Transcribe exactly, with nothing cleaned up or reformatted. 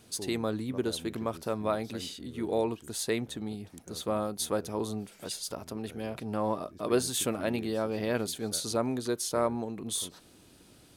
Das Thema Liebe, das wir gemacht haben, war eigentlich You All Look the Same to Me. Das war zweitausend, ich weiß das Datum nicht mehr genau, aber es ist schon einige Jahre her, dass wir uns zusammengesetzt haben und uns